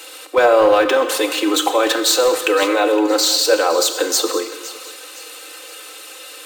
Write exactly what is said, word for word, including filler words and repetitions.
Well, I don't think he was quite himself during that illness, said Alice pensively.